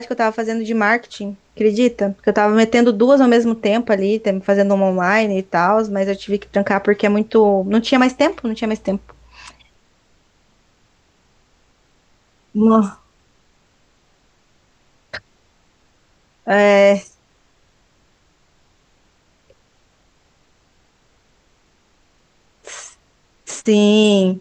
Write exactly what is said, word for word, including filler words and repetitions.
que eu tava fazendo de marketing, acredita? Porque eu tava metendo duas ao mesmo tempo ali, fazendo uma online e tal, mas eu tive que trancar porque é muito... Não tinha mais tempo, não tinha mais tempo. No- É, sim,